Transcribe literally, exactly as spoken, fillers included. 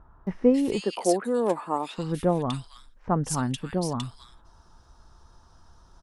A fee is a quarter or half of a dollar, sometimes a dollar.